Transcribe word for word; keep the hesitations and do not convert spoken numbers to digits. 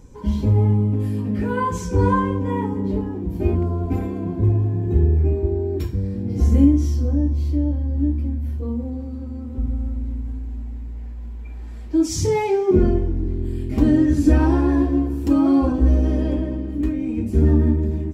Across my bedroom floor. Is this what you're looking for? Don't say a word, 'cause I fall every time.